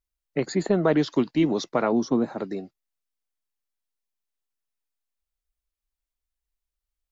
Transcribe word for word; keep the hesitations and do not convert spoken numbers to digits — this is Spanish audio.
Existen varios cultivos para uso de jardín.